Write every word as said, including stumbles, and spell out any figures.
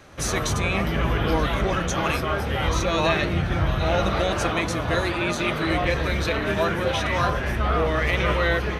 sixteen or quarter twenty, so that all the bolts, it makes it very easy for you to get things at your hardware store or anywhere.